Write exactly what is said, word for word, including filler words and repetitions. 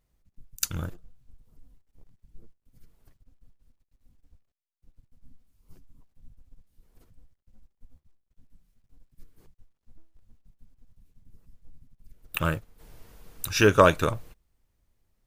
Ouais. Ouais. Je suis d'accord avec toi.